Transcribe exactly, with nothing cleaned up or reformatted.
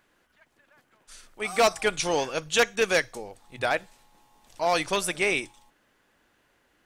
We got control. Objective Echo. You died? Oh, you closed the gate.